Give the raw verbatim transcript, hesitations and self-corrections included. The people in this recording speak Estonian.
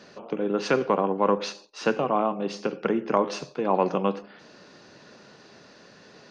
Arturile sel korral varuks seda rajameister Priit Raudsepp ei avaldanud.